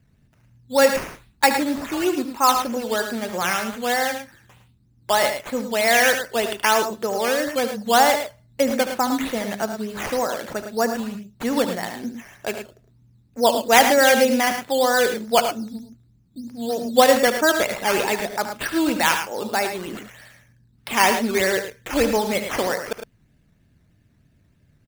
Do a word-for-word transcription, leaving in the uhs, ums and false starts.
what I can see possibly working as loungewear, but to wear, like, outdoors, like, what is the function of these shorts? Like, what do you do in them? Like, what weather are they meant for? What what is their purpose? I, I, I'm truly baffled by these cashmere cable knit shorts.